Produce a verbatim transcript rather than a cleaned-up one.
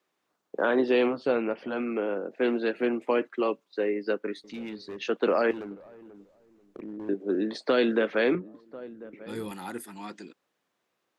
يعني زي مثلا افلام فيلم زي فيلم فايت كلاب، زي ذا برستيج، زي شاتر ايلاند، ال- الستايل ده فاهم. ايوه انا عارف انواع